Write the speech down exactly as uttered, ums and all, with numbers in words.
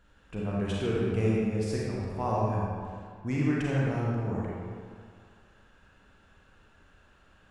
Captain understood and gave me a signal to follow him. We returned on board.